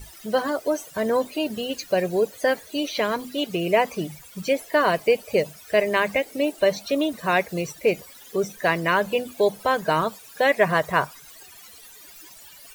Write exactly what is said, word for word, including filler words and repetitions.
वह उस अनोखे बीज पर्वोत्सव की शाम की बेला थी जिसका आतिथ्य कर्नाटक में पश्चिमी घाट में स्थित उसका नागिन पोप्पा गांव कर रहा था।